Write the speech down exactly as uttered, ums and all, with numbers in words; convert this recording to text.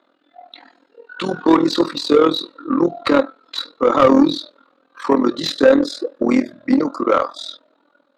Two police officers look at a house from a distance with binoculars.